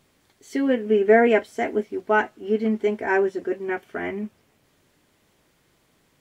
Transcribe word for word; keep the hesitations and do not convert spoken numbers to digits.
Sue would be very upset with you. What? You didn't think I was a good enough friend?